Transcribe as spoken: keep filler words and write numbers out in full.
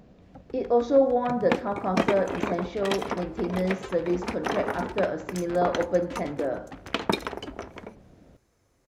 It also won the Town Council Essential Maintenance Service contract after a similar open tender.